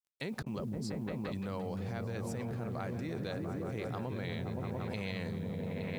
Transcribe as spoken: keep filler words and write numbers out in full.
income levels, you know, have that same kind of idea that, hey, I'm a man and